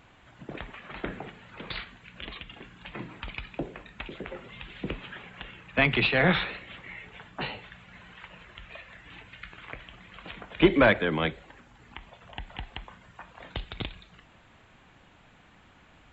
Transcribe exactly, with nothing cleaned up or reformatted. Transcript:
Thank you, Sheriff. Keep him back there, Mike.